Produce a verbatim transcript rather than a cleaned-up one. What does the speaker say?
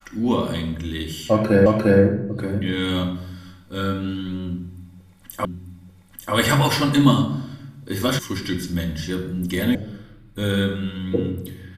Uhr eigentlich. Okay, okay, okay. Ja, ähm, aber ich habe auch schon immer, ich war Frühstücksmensch, ich habe gerne, ähm,